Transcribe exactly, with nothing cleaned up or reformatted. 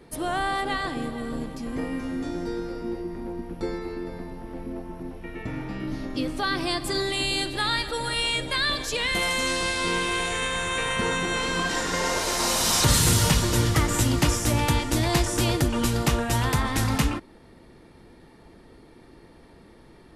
What I would do if I had to live life without you. I see the sadness in your eyes.